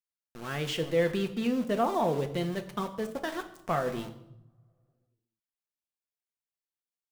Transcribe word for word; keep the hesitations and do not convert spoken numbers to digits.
Why should there be feuds at all within the compass of a house party?